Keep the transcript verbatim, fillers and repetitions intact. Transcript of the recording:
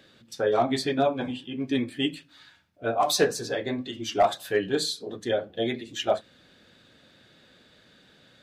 zwei Jahren gesehen haben, nämlich eben den Krieg äh, abseits des eigentlichen Schlachtfeldes oder der eigentlichen Schlacht.